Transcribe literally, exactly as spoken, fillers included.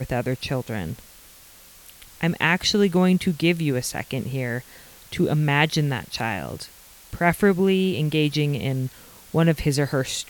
with other children. I'm actually going to give you a second here to imagine that child, preferably engaging in one of his or her